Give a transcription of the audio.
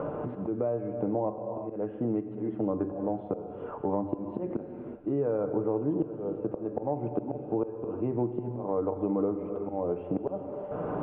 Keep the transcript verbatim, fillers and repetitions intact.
de base justement appartenait à la Chine mais qui a eu son indépendance au vingtième siècle. Et euh, aujourd'hui, euh, cette indépendance justement pourrait être révoquée par euh, leurs homologues justement euh, chinois.